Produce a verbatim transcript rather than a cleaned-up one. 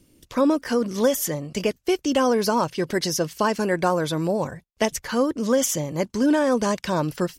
Promo code LISTEN to get fifty dollars off your purchase of five hundred dollars or more. That's code LISTEN at Blue Nile dot com for